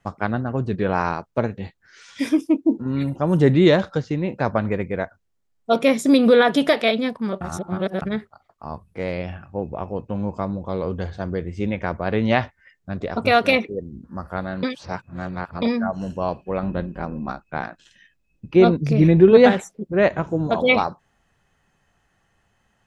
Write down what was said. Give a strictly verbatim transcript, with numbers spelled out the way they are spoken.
Makanan aku jadi lapar deh. Hmm, kamu jadi ya ke sini kapan kira-kira? Oke, seminggu lagi Kak kayaknya aku mau masuk Ah, sana. oke, aku aku tunggu kamu kalau udah sampai di sini kabarin ya. Nanti aku Oke, oke. siapin makanan Mm, pesanan akan mm. kamu bawa pulang dan kamu makan. Mungkin Oke, segini dulu ya, makasih. Bre. Aku mau Oke. lap